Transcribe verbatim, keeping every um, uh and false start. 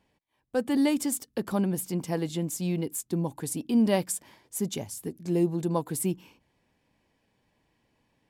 But the latest Economist Intelligence Unit's Democracy Index suggests that global democracy